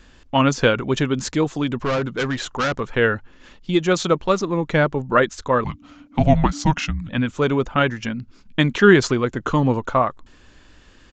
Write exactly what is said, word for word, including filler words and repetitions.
On his head, which had been skillfully deprived of every scrap of hair, he adjusted a pleasant little cap of bright scarlet, held on by suction and inflated with hydrogen, and curiously like the comb of a cock.